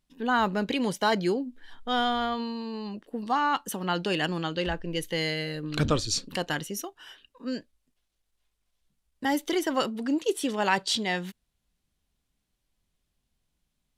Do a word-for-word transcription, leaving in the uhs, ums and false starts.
la, în primul stadiu, um, cumva, sau în al doilea, nu în al doilea când este Catarsis. Catarsisul, um, trebuie să vă gândiți-vă la cineva